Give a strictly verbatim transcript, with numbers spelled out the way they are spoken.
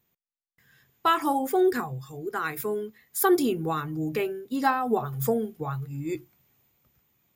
八號風球好大風，新田環湖徑依家橫風橫雨